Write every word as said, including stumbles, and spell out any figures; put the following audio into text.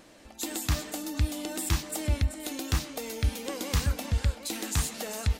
Just let the music take you there. Just let